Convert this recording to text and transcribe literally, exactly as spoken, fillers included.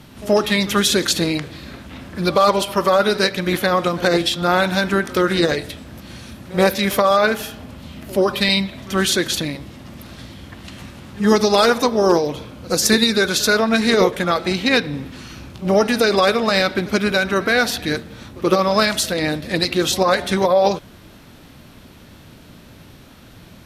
fourteen through sixteen, in the Bibles provided that can be found on page nine thirty-eight. Matthew five, fourteen through sixteen. You are the light of the world. A city that is set on a hill cannot be hidden, nor do they light a lamp and put it under a basket, but on a lampstand, and it gives light to all